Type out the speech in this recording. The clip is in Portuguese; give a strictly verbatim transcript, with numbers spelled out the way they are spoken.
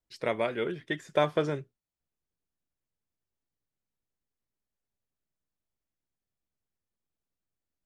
de trabalho hoje? O que que você tava fazendo?